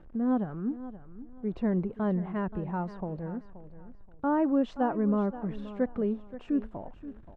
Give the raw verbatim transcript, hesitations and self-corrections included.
"Madam," returned the unhappy householder, "I wish that remark were strictly truthful.